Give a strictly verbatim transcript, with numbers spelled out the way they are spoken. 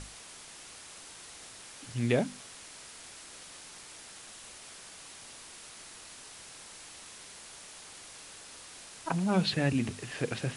¿Ya? Ah, o sea, lit- o sea,